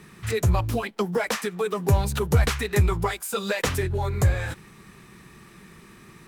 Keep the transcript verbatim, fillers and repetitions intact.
Did my point erected with the wrongs corrected and the right selected. One man.